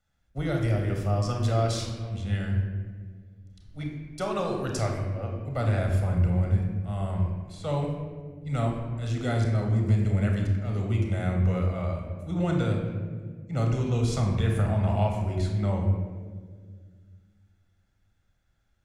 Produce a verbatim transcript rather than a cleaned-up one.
We are the Audiophiles. I'm Josh. I'm Sharon. We don't know what we're talking about. We're about to have fun doing it. Um, so, you know, as you guys know, we've been doing every other week now, but uh, we wanted to, you know, do a little something different on the off weeks. You know,